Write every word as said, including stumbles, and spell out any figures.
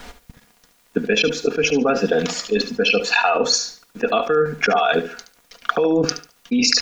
The bishop's official residence is the bishop's house, the upper drive, Hove, East